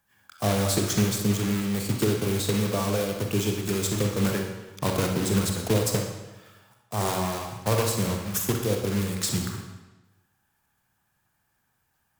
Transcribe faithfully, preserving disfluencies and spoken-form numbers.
A já si upřímně myslím, že by nechytili, protože se mě báli, ale protože viděli, jsou tam kamery, ale to je pouze moje spekulace. A, a vlastně, no, už furt to je první k smíchu.